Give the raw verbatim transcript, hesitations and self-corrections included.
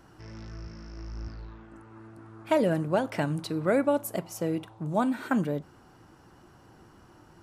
Hello and welcome to Robots episode one hundred.